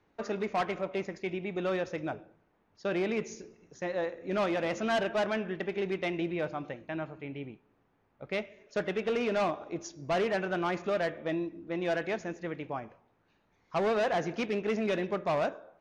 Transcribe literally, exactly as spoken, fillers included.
will be forty, fifty, sixty D B below your signal. So really it's, uh, you know, your S N R requirement will typically be ten D B or something, ten or fifteen D B. Okay. So typically, you know, it's buried under the noise floor at when, when you are at your sensitivity point. However, as you keep increasing your input power,